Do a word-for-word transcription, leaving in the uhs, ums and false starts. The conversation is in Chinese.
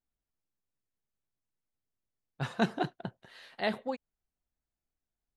哎，会